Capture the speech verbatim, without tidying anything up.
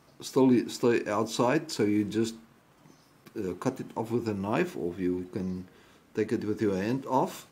still stay outside, so you just uh, cut it off with a knife, or you can take it with your hand off.